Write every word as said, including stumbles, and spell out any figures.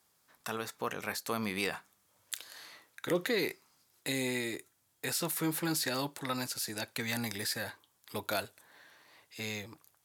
tal vez por el resto de mi vida. Creo que eh, eso fue influenciado por la necesidad que había en la iglesia local. Eh,